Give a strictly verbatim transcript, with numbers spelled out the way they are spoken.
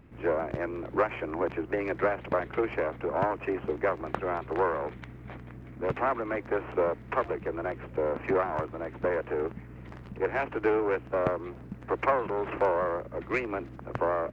uh, in Russian, which is being addressed by Khrushchev to all chiefs of government throughout the world. They'll probably make this uh, public in the next uh, few hours, the next day or two. It has to do with um, proposals for agreement for